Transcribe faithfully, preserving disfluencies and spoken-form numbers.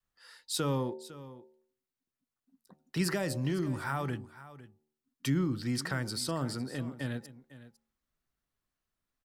So, so these guys knew how to how to do these kinds of songs, and and and it's